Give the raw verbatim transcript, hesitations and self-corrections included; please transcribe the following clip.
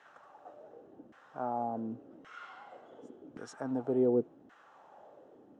Um, let's end the video with